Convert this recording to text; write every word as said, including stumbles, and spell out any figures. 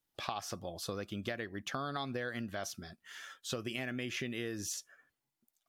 possible so they can get a return on their investment. So the animation is